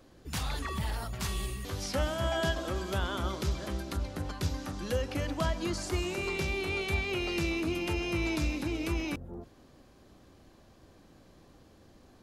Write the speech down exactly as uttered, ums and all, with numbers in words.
Turn around, look at what you see.